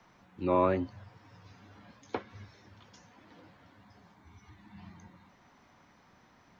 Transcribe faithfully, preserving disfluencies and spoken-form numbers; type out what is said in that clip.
neun,